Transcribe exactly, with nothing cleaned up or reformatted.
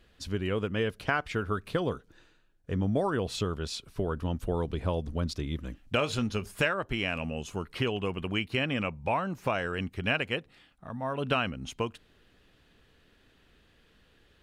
It's a video that may have captured her killer. A memorial service for Dwum Four will be held Wednesday evening. Dozens of therapy animals were killed over the weekend in a barn fire in Connecticut. Our Marla Diamond spoke to